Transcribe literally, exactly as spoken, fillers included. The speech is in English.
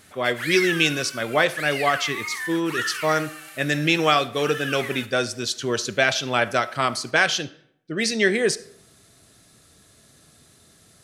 Well, I really mean this. My wife and I watch it. It's food. It's fun. And then meanwhile, go to the Nobody Does This tour, Sebastian Live dot com. Sebastian, the reason you're here is